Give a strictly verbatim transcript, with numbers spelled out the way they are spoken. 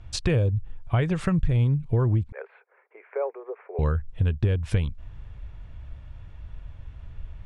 Instead, either from pain or weakness, he fell to the floor in a dead faint.